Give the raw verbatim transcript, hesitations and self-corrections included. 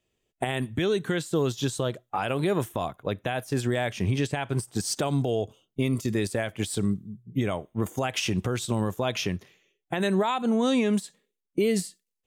And Billy Crystal is just like, I don't give a fuck. Like, that's his reaction. He just happens to stumble into this after some, you know, reflection, personal reflection. And then Robin Williams is